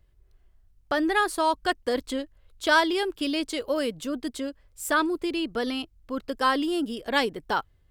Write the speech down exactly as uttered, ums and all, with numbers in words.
पंदरां सौ कत्तर च चालियम किले च होए जुद्ध च सामूतिरी बलें पुर्तगालियें गी र्‌हाई दित्ता।